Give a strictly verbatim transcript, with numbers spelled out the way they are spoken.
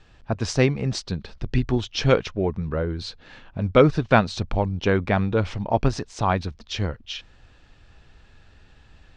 At the same instant the people's churchwarden rose, and both advanced upon Joe Gander from opposite sides of the church.